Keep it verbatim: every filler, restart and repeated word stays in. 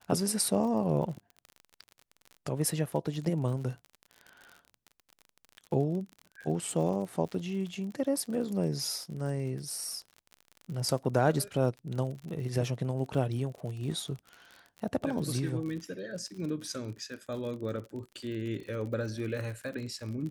Às vezes é só... Talvez seja falta de demanda. Ou, ou só falta de, de interesse mesmo nas, nas, nas faculdades, para não, eles acham que não lucrariam com isso. É até É, plausível. possivelmente seria a segunda opção que você falou agora, porque é, o Brasil ele é referência